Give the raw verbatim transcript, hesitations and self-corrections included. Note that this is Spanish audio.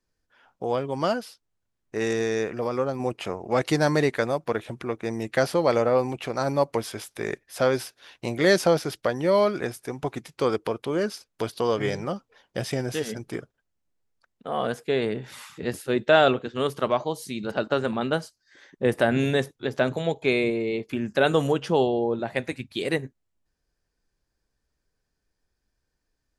o algo más, eh, lo valoran mucho. O aquí en América, ¿no? Por ejemplo, que en mi caso valoraban mucho, ah, no, pues este, sabes inglés, sabes español, este, un poquitito de portugués, pues todo bien, Ujú. ¿no? Y así en ese Sí. sentido. No, es que es ahorita lo que son los trabajos y las altas demandas están, es- están como que filtrando mucho la gente que quieren.